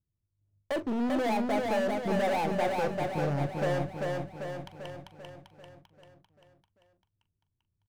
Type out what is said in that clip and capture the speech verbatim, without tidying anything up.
otu n'ime asatọ pụtara asatọ pụtara atọ